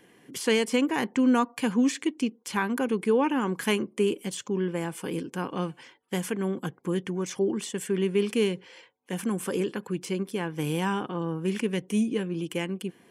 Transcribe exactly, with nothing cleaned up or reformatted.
Så jeg tænker, at du nok kan huske de tanker, du gjorde dig omkring det at skulle være forældre, og hvad for nogle, og både du og Troels selvfølgelig, hvilke, hvad for nogle forældre kunne I tænke jer at være, og hvilke værdier ville I gerne give?